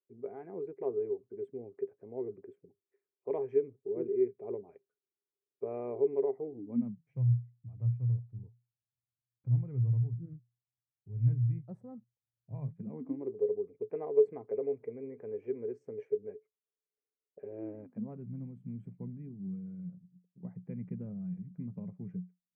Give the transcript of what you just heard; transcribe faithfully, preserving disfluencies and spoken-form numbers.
يبقى يعني عاوز يطلع زيهم بجسمهم كده، كان معجب بجسمهم، فراح جيم وقال إيه تعالوا معايا، فهم راحوا وأنا بشهر بعدها بشهر رحت لهم، كانوا هم اللي بيدربوني، إمم. والناس دي أصلًا؟ آه، في الأول كانوا هم اللي بيدربوني، كنت أنا أقعد أسمع كلامهم كمنّي كان الجيم لسه مش في دماغي. آآ كان واحد منهم اسمه يوسف وجدي، وواحد تاني كده يمكن ما تعرفوش أنت.